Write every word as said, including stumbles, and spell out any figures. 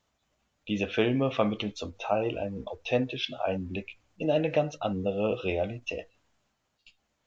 Diese Filme vermitteln zum Teil einen authentischen Einblick in eine ganz andere Realität.